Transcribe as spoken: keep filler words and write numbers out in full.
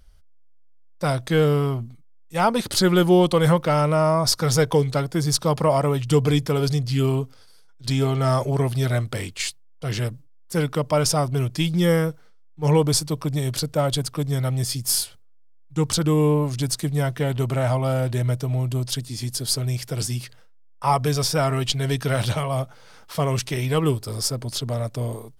Tak já bych při vlivu Tonyho Khana skrze kontakty získal pro R O H dobrý televizní díl, díl na úrovni Rampage. Takže cirka padesát minut týdně, mohlo by se to klidně i přetáčet, klidně na měsíc dopředu, vždycky v nějaké dobré hale, dejme tomu do tři tisíce v silných trzích, aby zase R O H nevykrádala fanoušky A E W. To zase potřeba na to